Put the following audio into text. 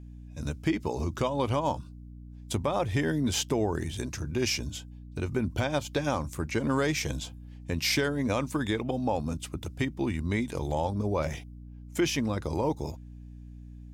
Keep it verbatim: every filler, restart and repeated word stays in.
and the people who call it home. It's about hearing the stories and traditions that have been passed down for generations and sharing unforgettable moments with the people you meet along the way. Fishing like a local